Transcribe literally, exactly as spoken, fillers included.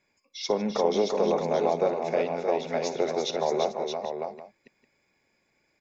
Són coses de l'abnegada feina dels mestres d'escola?